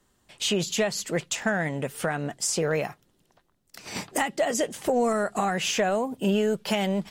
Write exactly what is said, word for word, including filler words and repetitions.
She's just returned from Syria. That does it for our show. You can